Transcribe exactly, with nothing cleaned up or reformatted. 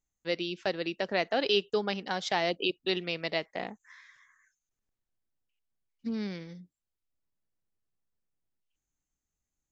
फरवरी फरवरी तक रहता है और एक दो महीना शायद अप्रैल मई में रहता है। हम्म।